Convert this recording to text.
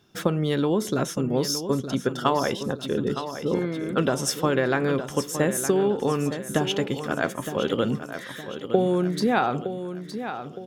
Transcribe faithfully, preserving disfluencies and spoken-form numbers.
von mir loslassen muss und die betrauere ich natürlich. So. Und das ist voll der lange Prozess so und da stecke ich gerade einfach voll drin. Und ja,